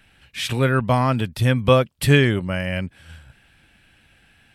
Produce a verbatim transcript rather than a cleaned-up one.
Schlitterbahn to Timbuktu, man.